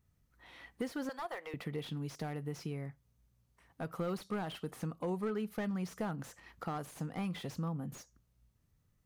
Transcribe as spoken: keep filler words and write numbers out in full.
This was another new tradition we started this year. A close brush with some overly friendly skunks caused some anxious moments.